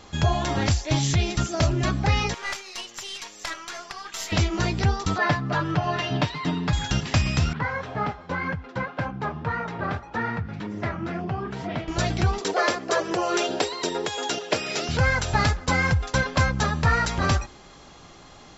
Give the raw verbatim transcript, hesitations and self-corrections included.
Ой, спешит, словно Бэтмен летит, самый лучший мой друг, папа мой. Папа, папа, папа, папа, самый лучший мой друг, папа мой. Папа, папа, папа, папа.